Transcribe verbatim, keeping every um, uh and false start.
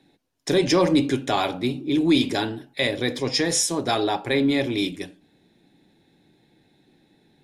Tre giorni più tardi il Wigan è retrocesso dalla Premier League.